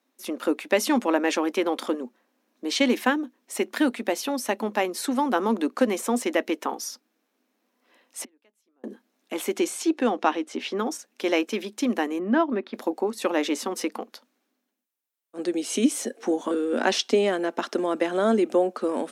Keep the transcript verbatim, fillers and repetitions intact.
C'est une préoccupation pour la majorité d'entre nous. Mais chez les femmes, cette préoccupation s'accompagne souvent d'un manque de connaissances et d'appétence. C'est le cas de Simone. Elle s'était si peu emparée de ses finances qu'elle a été victime d'un énorme quiproquo sur la gestion de ses comptes. En deux mille six, pour euh, acheter un appartement à Berlin, les banques ont